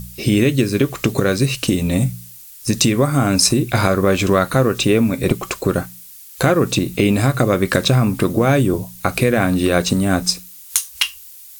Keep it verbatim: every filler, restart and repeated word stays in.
hiregye zirikutukura zihikine zitirwa hansi aha rubaju rwa karoti emwe erikutukura. Karoti eineho akababi kakye aha mutwe gwayo akerangi ya kinyatsi.